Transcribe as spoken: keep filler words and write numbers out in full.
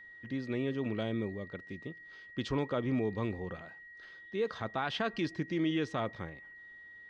Parties नहीं है जो मुलायम में हुआ करती थी, पिछड़ों का भी मोहभंग हो रहा है। तो एक हताशा की स्थिति में ये साथ आए।